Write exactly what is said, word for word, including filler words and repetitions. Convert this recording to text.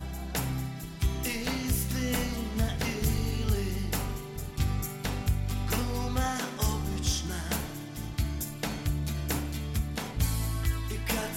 Istina ili gluma obična. I kad